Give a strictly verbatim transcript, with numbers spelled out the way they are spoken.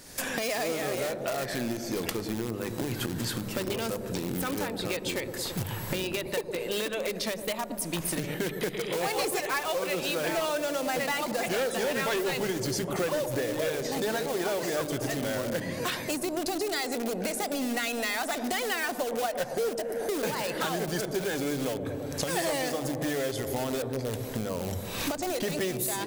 Yeah, yeah, yeah. I actually listen because you know, like, wait, oh, this weekend. But you know, sometimes you get tricked when you get the, the little interest. They happen to be today. When they said I opened an email, no, no, no, my bank doesn't. You know, before you open it, you see credit there. Yes. They're like, oh, you know, we have twenty-two naira. Is it twenty naira? Is it good? They sent me nine naira. I was like, nine naira for what? Why? And this statement is always long. Something, something, P O S refunded. No. But anyway, keep it